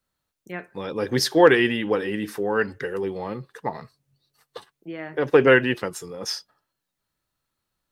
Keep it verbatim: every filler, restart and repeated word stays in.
Yep. Like, like we scored eighty, what, eighty-four and barely won? Come on. Yeah. Gotta play better defense than this.